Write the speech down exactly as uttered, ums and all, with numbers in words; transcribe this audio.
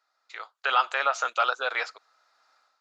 delante de las centrales de riesgo.